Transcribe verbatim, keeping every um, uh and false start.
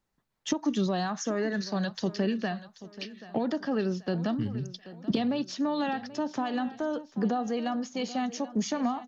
Çok ucuza ya, söylerim sonra totali de. Orada kalırız dedim. Hı hı. Yeme içme olarak da Tayland'da gıda zehirlenmesi yaşayan çokmuş ama